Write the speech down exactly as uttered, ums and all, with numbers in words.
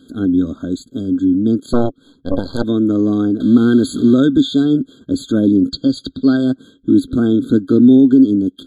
I'm your host, Andrew Menczel, and I have on the line Marnus Labuschagne, Australian Test player who is playing for Glamorgan in the